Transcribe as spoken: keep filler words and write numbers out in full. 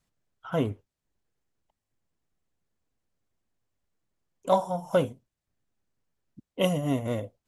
はい。ああ、はい。ええ、ええ、ええ。